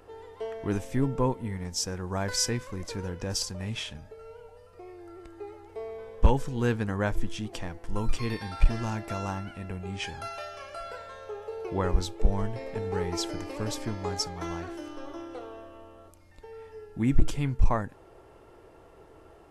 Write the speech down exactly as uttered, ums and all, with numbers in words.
where the few boat units had arrived safely to their destination. Both live in a refugee camp located in Pulau Galang, Indonesia, where I was born and raised for the first few months of my life. We became part